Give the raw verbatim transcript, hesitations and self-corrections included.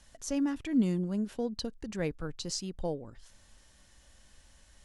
That same afternoon, Wingfold took the draper to see Polwarth.